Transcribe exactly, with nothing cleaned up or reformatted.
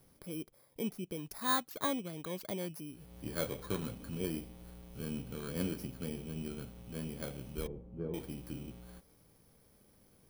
in keeping tabs on Wrangel's energy. You have a permanent committee, then or energy committee, then you then you have the ability to